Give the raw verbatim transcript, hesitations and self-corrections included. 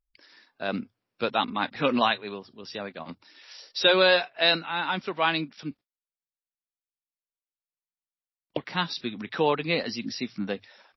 Um, but that might be unlikely. We'll we'll see how we go on. So uh, um, I, I'm Phil Brining from podcast. We're recording it, as you can see from the